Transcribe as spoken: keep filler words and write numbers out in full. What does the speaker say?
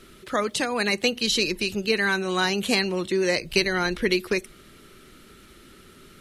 Proto, and I think you should, if you can get her on the line, Ken, we'll do that, get her on pretty quick.